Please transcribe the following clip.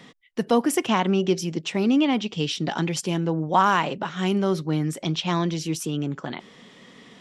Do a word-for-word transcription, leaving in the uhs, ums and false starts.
The Focus Academy gives you the training and education to understand the why behind those wins and challenges you're seeing in clinic.